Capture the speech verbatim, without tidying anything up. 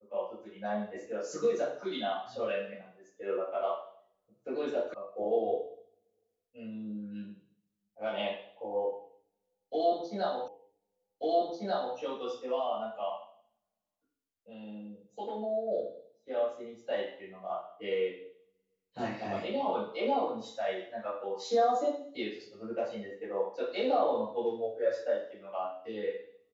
とかは特にないんですけど、すごいざっくりな将来の夢なんですけど、だから、すごいざっくりな、こう、うーん、なんかね、こう、大きな目大きな目標としては、なんか、うーん、子供を幸せにしたいっていうのがあって、なんかはいはい。笑顔に笑顔にしたい、なんかこう、幸せっていうとちょっと難しいんですけど、ちょっと笑顔の子供を増やしたいっていうのがあって、